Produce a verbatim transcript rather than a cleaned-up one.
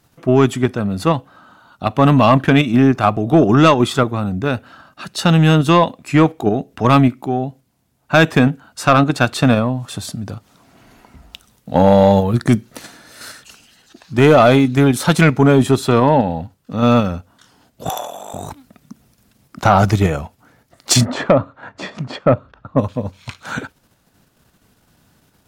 보호해주겠다면서 아빠는 마음 편히 일 다 보고 올라오시라고 하는데 하찮으면서 귀엽고 보람있고 하여튼 사랑 그 자체네요 하셨습니다. 어, 그, 내 아이들 사진을 보내주셨어요. 네. 오, 다 아들이에요. 진짜, 진짜.